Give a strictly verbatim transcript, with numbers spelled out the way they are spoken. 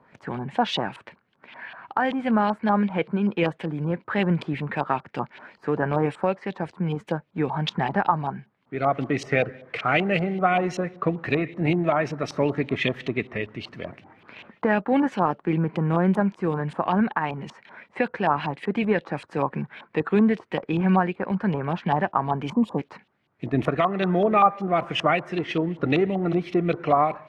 Sanktionen verschärft. All diese Maßnahmen hätten in erster Linie präventiven Charakter, so der neue Volkswirtschaftsminister Johann Schneider-Ammann. Wir haben bisher keine Hinweise, konkreten Hinweise, dass solche Geschäfte getätigt werden. Der Bundesrat will mit den neuen Sanktionen vor allem eines: für Klarheit für die Wirtschaft sorgen, begründet der ehemalige Unternehmer Schneider-Ammann diesen Schritt. In den vergangenen Monaten war für schweizerische Unternehmungen nicht immer klar,